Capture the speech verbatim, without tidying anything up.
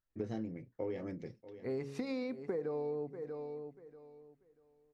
¿Ves anime? Obviamente. Eh, sí, pero,